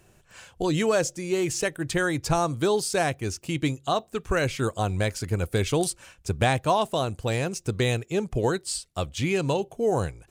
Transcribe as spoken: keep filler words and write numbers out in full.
Well, U S D A Secretary Tom Vilsack is keeping up the pressure on Mexican officials to back off on plans to ban imports of G M O corn.